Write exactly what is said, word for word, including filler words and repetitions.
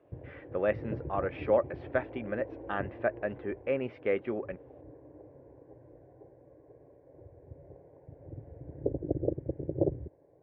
The lessons are as short as fifteen minutes and fit into any schedule and